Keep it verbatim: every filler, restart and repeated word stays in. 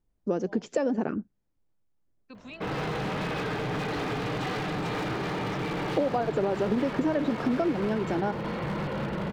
맞아. 그 키 어, 작은 사람. 그 부인공이 어, 맞아, 맞아. 근데 그 사람이 좀 강강약약이잖아.